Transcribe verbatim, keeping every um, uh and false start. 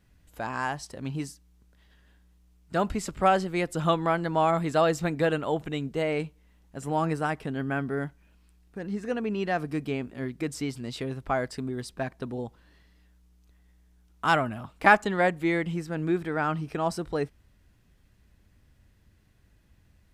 fast. I mean, he's don't be surprised if he gets a home run tomorrow. He's always been good on opening day, as long as I can remember. But he's going to be neat to have a good game or a good season this year. The Pirates going to be respectable. I don't know. Captain Redbeard, he's been moved around. He can also play